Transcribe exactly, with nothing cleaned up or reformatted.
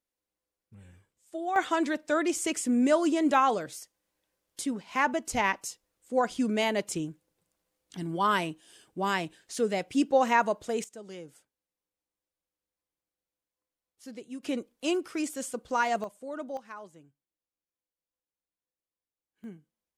four hundred thirty-six million dollars to Habitat for Humanity. And why? Why? So that people have a place to live. So that you can increase the supply of affordable housing. Hmm.